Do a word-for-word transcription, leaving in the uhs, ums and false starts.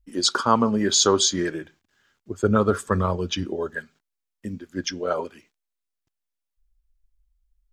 is commonly associated with another phrenology organ, individuality.